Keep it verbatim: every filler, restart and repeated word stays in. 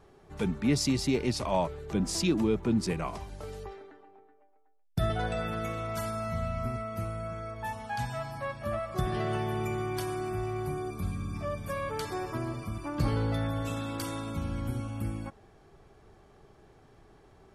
punt b c c s a punt co punt z a.